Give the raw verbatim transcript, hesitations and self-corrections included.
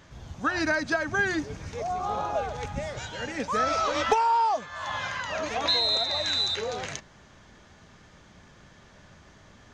Reed, A J, Reed. Right there. There it is, Dave. Ball!